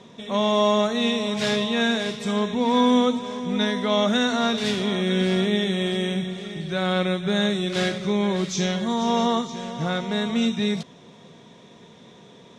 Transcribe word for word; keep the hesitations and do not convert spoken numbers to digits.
آینه تو بود نگاه علی، در بین کوچه ها همه میدید